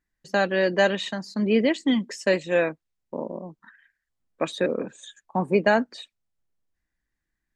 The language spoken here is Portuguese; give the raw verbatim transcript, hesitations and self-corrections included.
Dar, a- dar a chance um dia destes, nem que seja para, para os seus convidados.